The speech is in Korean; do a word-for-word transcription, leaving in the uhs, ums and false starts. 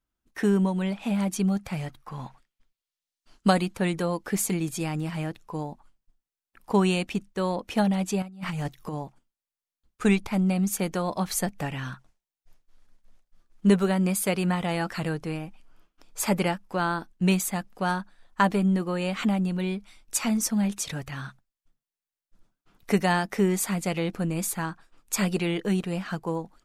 그 몸을 해하지 못하였고 머리털도 그슬리지 아니하였고 고의 빛도 변하지 아니하였고 불탄 냄새도 없었더라. 느부갓네살이 말하여 가로되 사드락과 메삭과 아벳느고의 하나님을 찬송할지로다. 그가 그 사자를 보내사 자기를 의뢰하고